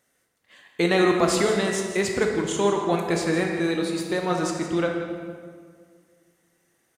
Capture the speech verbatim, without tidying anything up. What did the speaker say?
En agrupaciones es precursor o antecedente de los sistemas de escritura.